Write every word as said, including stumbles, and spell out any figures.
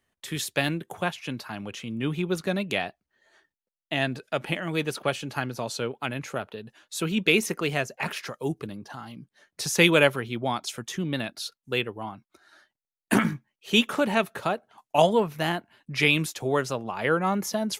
to spend question time, which he knew he was going to get. And apparently this question time is also uninterrupted. So he basically has extra opening time to say whatever he wants for two minutes later on. He could have cut all of that James Torr's a liar nonsense